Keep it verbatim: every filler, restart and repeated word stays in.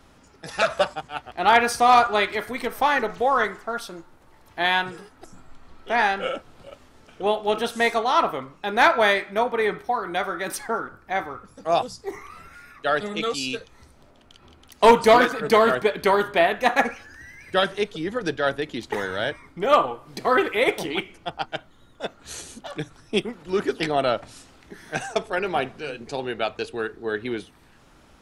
And I just thought, like, if we could find a boring person, and then we'll we'll just make a lot of them, and that way nobody important ever gets hurt ever. Oh. Darth no, Icky. No oh, Darth Darth Darth, Darth Darth Bad Guy. Darth Icky. You've heard the Darth Icky story, right? No, Darth Icky. Oh Lucas being on a a friend of mine uh, told me about this, where where he was